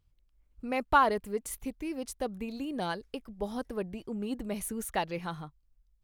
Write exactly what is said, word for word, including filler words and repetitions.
ਮੈਂ ਭਾਰਤ ਵਿੱਚ ਸਥਿਤੀ ਵਿੱਚ ਤਬਦੀਲੀ ਨਾਲ ਇੱਕ ਬਹੁਤ ਵੱਡੀ ਉਮੀਦ ਮਹਿਸੂਸ ਕਰ ਰਿਹਾ ਹਾਂ।